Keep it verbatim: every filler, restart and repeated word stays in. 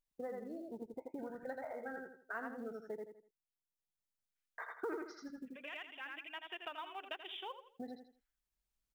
كده دي انت بتحكي مشكله تقريبا عندي نسختها. بجد عندك نفس التنمر ده في الشغل؟ مش